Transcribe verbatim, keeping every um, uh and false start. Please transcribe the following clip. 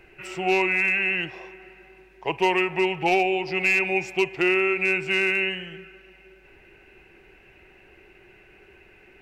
своих, который был должен ему ступени сей.